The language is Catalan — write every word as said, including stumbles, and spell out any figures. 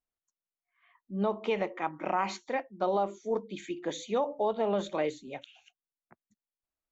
No queda cap rastre de la fortificació o de l'església.